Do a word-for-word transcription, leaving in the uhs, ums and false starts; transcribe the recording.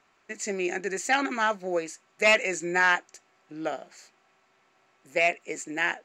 to me under the sound of my voice, that is not love. That is not